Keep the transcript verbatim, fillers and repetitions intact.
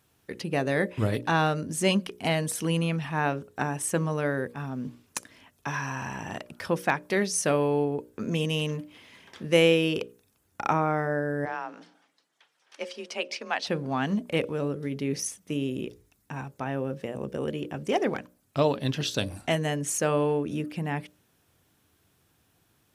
together. Right. Um, zinc and selenium have uh, similar um, uh, cofactors, so meaning they are um, – if you take too much of one, it will reduce the uh, bioavailability of the other one. Oh, interesting. And then so you can act